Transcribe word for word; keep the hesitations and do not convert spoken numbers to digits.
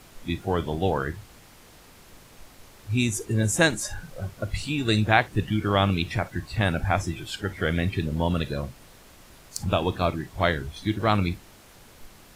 before the Lord. He's, in a sense, appealing back to Deuteronomy chapter ten, a passage of Scripture I mentioned a moment ago, about what God requires. Deuteronomy